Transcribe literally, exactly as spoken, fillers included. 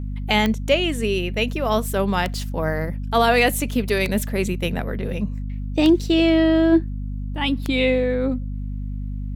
and Daisy. Thank you all so much for allowing us to keep doing this crazy thing that we're doing. Thank you. Thank you.